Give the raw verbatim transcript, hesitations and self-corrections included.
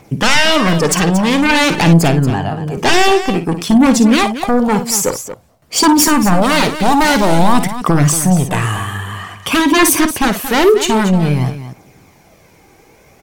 먼저 장민호의 남자는 말합니다. 그리고 김호중의 공업소, 심수봉의 봄에로 듣고 왔습니다. 케이비에스 해피 에프엠 주현미예요.